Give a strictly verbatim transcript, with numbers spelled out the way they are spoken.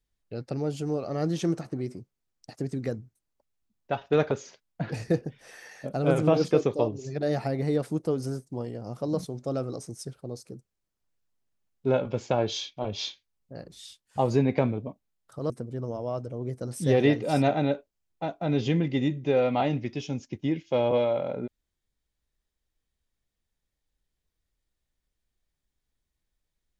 يعني ترماي جيم، انا عندي جيم تحت بيتي، تحت بيتي بجد. تحت ده كسر. انا ما بنزل من غير ينفعش كسر شنطه، من خالص. غير اي حاجه، هي فوطه وازازه ميه، هخلص واقوم طالع بالاسانسير، خلاص كده. لا بس عايش عايش. ماشي. عاوزين نكمل بقى. خلاص تمرينه مع بعض، لو جيت انا يا الساحل ريت. عايز. انا انا انا الجيم الجديد معايا انفيتيشنز كتير، ف